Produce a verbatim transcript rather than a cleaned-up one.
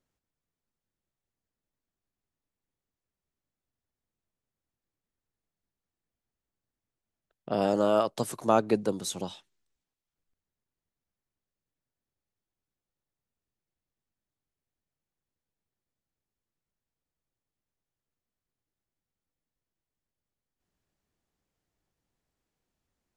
انا اتفق معاك جدا بصراحة.